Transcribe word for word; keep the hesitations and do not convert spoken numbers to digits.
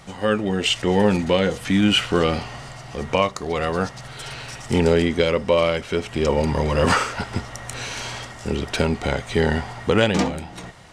hardware store and buy a fuse for a, a buck or whatever, you know, you gotta buy fifty of them or whatever. There's a ten pack here. But anyway,